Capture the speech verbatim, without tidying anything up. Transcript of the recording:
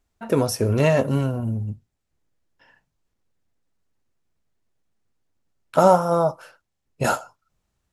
ってますよね。うん。ああ、いや。